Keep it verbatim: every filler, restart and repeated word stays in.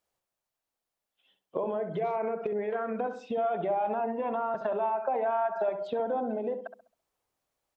ओम अज्ञानतिमिरान्धस्य ज्ञानाञ्जनशलाकया चक्षुरुन्मीलितं